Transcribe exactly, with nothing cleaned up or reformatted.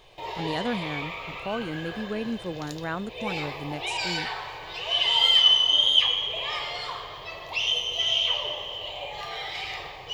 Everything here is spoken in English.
On the other hand, Napoleon may be waiting for one round the corner of the next street.